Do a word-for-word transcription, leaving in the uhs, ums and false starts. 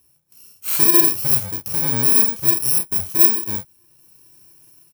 Philip has become known for apple